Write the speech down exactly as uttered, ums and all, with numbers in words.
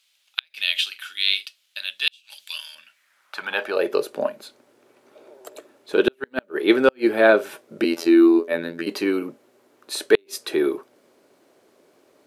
I can actually create an additional bone to manipulate those points. So just remember, even though you have B two and then B two space two,